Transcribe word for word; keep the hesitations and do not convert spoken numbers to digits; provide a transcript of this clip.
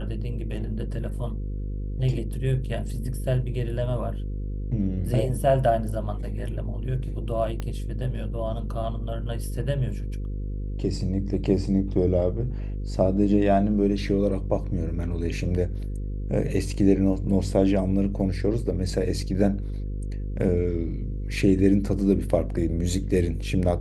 dediğin gibi elinde telefon ne getiriyor ki? Yani fiziksel bir gerileme var. Hmm. Zihinsel de aynı zamanda gerileme oluyor ki bu doğayı keşfedemiyor. Doğanın kanunlarını hissedemiyor çocuk. Kesinlikle kesinlikle öyle abi. Sadece yani böyle şey olarak bakmıyorum ben olaya. Şimdi e, eskilerin nostalji anları konuşuyoruz da mesela eskiden e, şeylerin tadı da bir farklıydı. Müziklerin. Şimdi